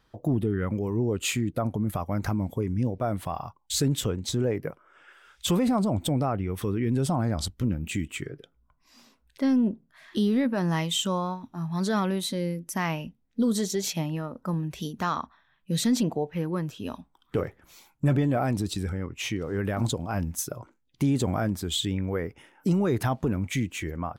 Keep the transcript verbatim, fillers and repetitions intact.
雇的人，我如果去当国民法官，他们会没有办法生存之类的。除非像这种重大理由，否则原则上来讲是不能拒绝的。但以日本来说，呃、黄志豪律师在录制之前有跟我们提到有申请国赔的问题哦。对，那边的案子其实很有趣哦，有两种案子哦。第一种案子是因为因为他不能拒绝嘛，